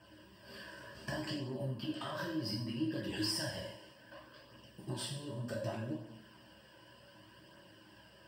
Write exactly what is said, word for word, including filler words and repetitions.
ताकि वो उनकी आखिरी ज़िंदगी का जो हिस्सा है उसमें उनका ताल्लुक